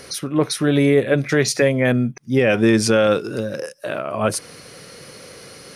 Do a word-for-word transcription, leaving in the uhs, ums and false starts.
It looks really interesting, and yeah, there's a. Uh, uh, I